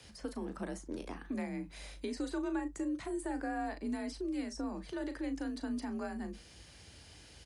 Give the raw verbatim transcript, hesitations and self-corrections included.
소송을 걸었습니다. 네, 이 소송을 맡은 판사가 이날 심리에서 힐러리 클린턴 전 장관한